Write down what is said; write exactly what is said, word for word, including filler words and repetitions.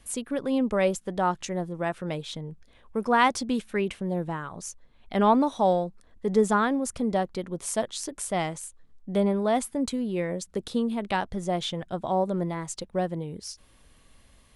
secretly embraced the doctrine of the Reformation, were glad to be freed from their vows, and on the whole, the design was conducted with such success that in less than two years the king had got possession of all the monastic revenues.